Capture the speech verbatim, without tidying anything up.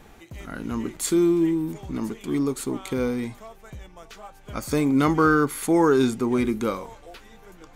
All right, number two, number three looks okay. I think number four is the way to go.